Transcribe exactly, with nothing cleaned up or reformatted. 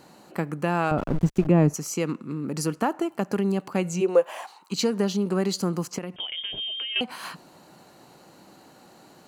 когда достигаются все результаты, которые необходимы, и человек даже не говорит, что он был в терапии.